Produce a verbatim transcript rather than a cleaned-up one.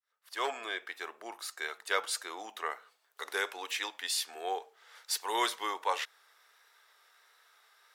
В темное петербургское октябрьское утро, когда я получил письмо с просьбой пожаловать,